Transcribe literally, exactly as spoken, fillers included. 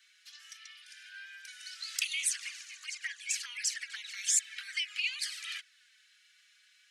Elizabeth, what about these flowers for the mothers? Oh, they're beautiful.